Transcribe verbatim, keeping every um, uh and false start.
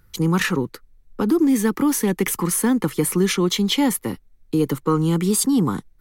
маршрут. Подобные запросы от экскурсантов я слышу очень часто, и это вполне объяснимо.